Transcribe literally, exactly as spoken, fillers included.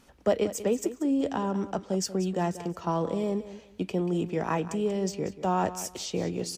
But it's basically um, a place where you guys can call in. You can leave your ideas, your thoughts, share your